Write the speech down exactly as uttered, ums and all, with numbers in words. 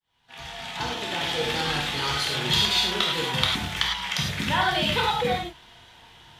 Melanie, come up here.